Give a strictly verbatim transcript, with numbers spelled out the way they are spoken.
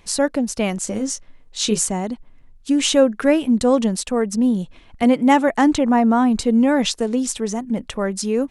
circumstances," she said. "You showed great indulgence towards me, and it never entered my mind to nourish the least resentment towards you.